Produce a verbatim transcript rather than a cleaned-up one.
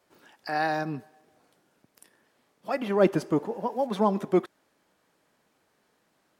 Um, why did you write this book? What, what was wrong with the book?